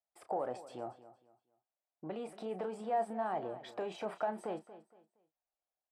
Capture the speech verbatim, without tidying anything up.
скоростью. Близкие друзья знали, что еще в конце